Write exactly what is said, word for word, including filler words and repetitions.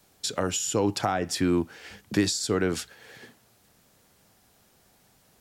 are so tied to this sort of